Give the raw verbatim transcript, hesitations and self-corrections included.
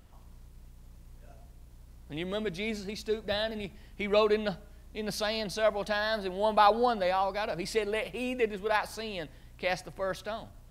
And you remember Jesus, he stooped down and he, he wrote in the, in the sand several times, and one by one they all got up. He said, let he that is without sin cast the first stone.